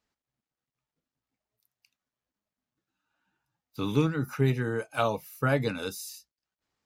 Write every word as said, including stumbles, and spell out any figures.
The lunar crater Alfraganus